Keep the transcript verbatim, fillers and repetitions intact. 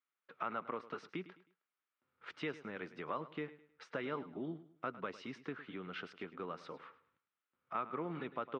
Она просто спит? В тесной раздевалке стоял гул от басистых юношеских голосов. Огромный поток